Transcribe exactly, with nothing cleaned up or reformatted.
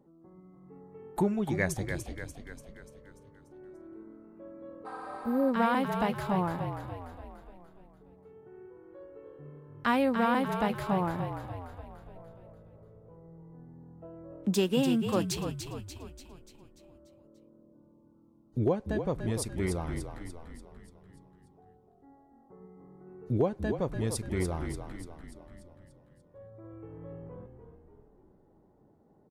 ¿Cómo llegaste aquí? Arrived by car. I arrived by car. Llegué en coche. What type of music do you like? What type of music do you like?